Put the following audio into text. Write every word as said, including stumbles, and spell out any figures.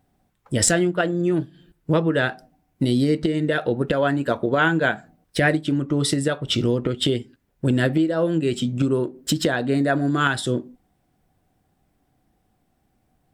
Yasanyuka nnyo wabula ne yeetenda obutawanika kubanga kyali kimutuusizza ku kirooto kye. Bwe naviirawo ng'ekijjulo kikyagenda mu maaso